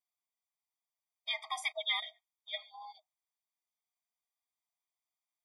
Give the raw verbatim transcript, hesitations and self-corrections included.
Ya, itu pasti benar. Yang